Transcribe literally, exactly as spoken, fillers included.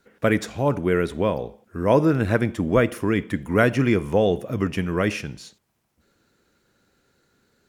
but it's hardware as well, rather than having to wait for it to gradually evolve over generations.